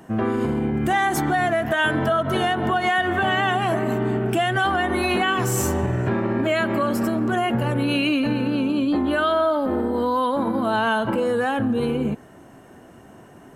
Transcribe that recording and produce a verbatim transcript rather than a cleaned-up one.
Te esperé tanto tiempo y al ver que no venías me acostumbré, cariño, a quedarme.